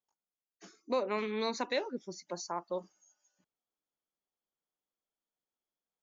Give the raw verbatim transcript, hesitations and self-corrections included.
Boh, non, non sapevo che fossi passato.